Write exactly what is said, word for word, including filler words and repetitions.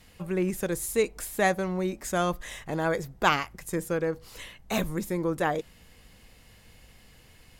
Lovely sort of six, seven weeks off, and now it's back to sort of every single day.